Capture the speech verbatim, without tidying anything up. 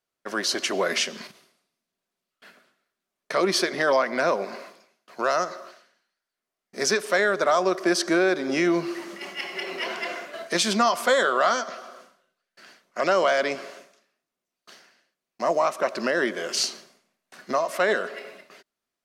every situation. Cody's sitting here like, no, right? Is it fair that I look this good and you? It's just not fair, right? I know, Addie. My wife got to marry this. Not fair.